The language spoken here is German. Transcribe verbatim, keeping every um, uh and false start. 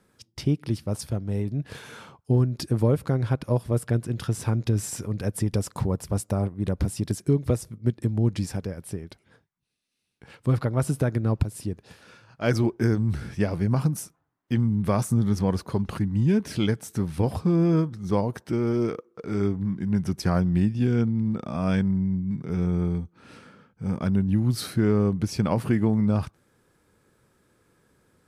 täglich was vermelden. Und Wolfgang hat auch was ganz Interessantes und erzählt das kurz, was da wieder passiert ist. Irgendwas mit Emojis hat er erzählt. Wolfgang, was ist da genau passiert? Also, ähm, ja, wir machen es im wahrsten Sinne des Wortes komprimiert. Letzte Woche sorgte ähm, in den sozialen Medien ein, äh, eine News für ein bisschen Aufregung nach